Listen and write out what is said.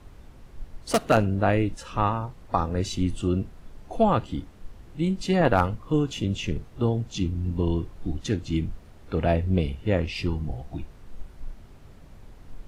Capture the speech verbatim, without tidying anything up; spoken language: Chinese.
撒旦来查房的时阵，看去恁这人好亲像拢真无负责任，就来骂遐小魔鬼。